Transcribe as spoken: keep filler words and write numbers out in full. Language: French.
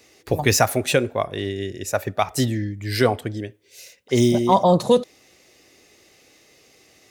pour ouais. que ça fonctionne, quoi. Et, et ça fait partie du, du jeu, entre guillemets. Et... En, entre autres,